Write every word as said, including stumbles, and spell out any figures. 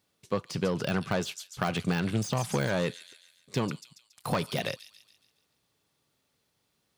Facebook to build enterprise project management software. I don't quite get it.